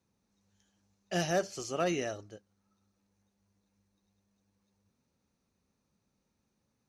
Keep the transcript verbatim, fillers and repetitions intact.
Ahat teẓra-aɣ-d.